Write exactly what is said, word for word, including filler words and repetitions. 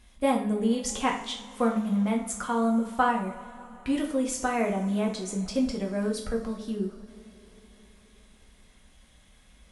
Then the leaves catch, forming an immense column of fire, beautifully spired on the edges and tinted a rose-purple hue.